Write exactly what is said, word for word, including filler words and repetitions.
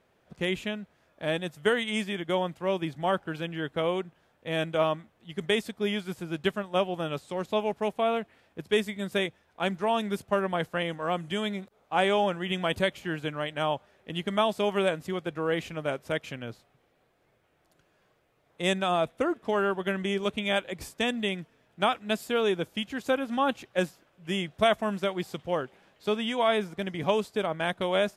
application, and it's very easy to go and throw these markers into your code. And um, you can basically use this as a different level than a source level profiler. It's basically going to say, I'm drawing this part of my frame, or I'm doing I O and reading my textures in right now. And you can mouse over that and see what the duration of that section is. In uh, third quarter, we're going to be looking at extending not necessarily the feature set as much as the platforms that we support. So the U I is going to be hosted on macOS.